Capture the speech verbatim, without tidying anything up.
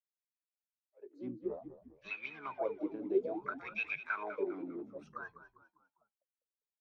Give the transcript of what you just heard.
Per exemple, la mínima quantitat de llum que pot detectar l'ultraviolada fosca.